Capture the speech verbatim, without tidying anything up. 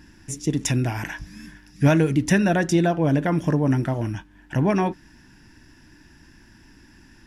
tse di tendera jalo di tendera tse la go ya le ka mogoro bonang ka gona re bona